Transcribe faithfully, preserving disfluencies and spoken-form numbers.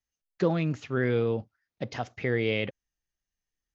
going through a tough period